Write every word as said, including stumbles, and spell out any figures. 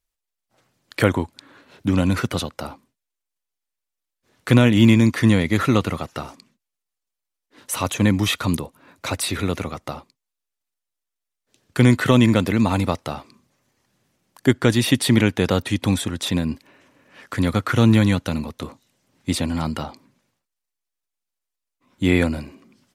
결국 누나는 흩어졌다. 그날 이니는 그녀에게 흘러들어갔다. 사촌의 무식함도 같이 흘러들어갔다. 그는 그런 인간들을 많이 봤다. 끝까지 시치미를 떼다 뒤통수를 치는 그녀가 그런 년이었다는 것도 이제는 안다. 예연은